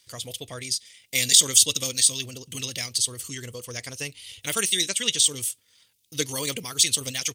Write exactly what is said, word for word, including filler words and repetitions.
across multiple parties, and they sort of split the vote and they slowly dwindle, dwindle it down to sort of who you're going to vote for, that kind of thing. And I've heard a theory that that's really just sort of the growing of democracy and sort of a natural